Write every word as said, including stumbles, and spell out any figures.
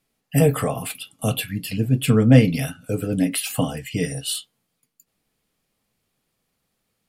Aircraft are to be delivered to Romania over the next five years.